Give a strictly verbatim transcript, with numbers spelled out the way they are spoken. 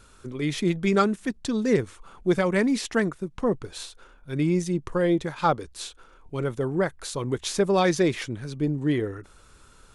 Evidently she had been unfit to live, without any strength of purpose, an easy prey to habits, one of the wrecks on which civilization has been reared.